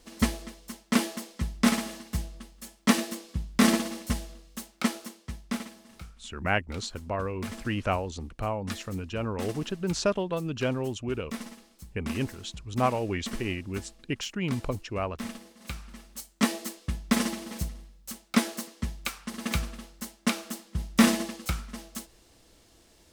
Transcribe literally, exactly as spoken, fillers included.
Sir Magnus had borrowed three thousand pounds from the general, which had been settled on the general's widow, and the interest was not always paid with extreme punctuality.